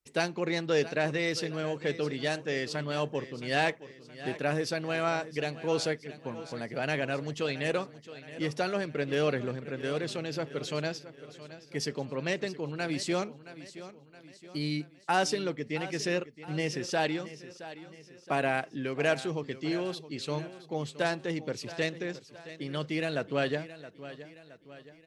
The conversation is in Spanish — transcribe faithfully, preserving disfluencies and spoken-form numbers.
están corriendo detrás de ese nuevo objeto brillante, de esa nueva oportunidad, detrás de esa nueva gran cosa que, con, con la que van a ganar mucho dinero. Y están los emprendedores. Los emprendedores son esas personas que se comprometen con una visión y hacen lo que tiene que ser necesario para lograr sus objetivos, y son constantes y persistentes y no tiran la toalla.